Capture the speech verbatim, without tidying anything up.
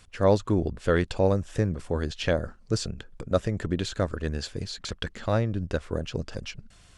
Charles Gould, very tall and thin before his chair, listened, but nothing could be discovered in his face except a kind and deferential attention.